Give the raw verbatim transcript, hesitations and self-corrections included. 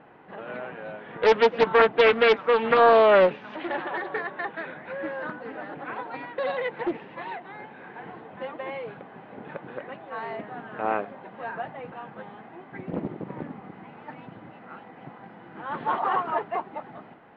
Uh, yeah, if it's your birthday, make some noise. Hi. Hi.